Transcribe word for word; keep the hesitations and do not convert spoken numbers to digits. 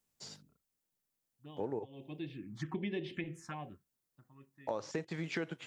Não, falou quantas de comida desperdiçada. Você falou que tem... Ó, cento e vinte e oito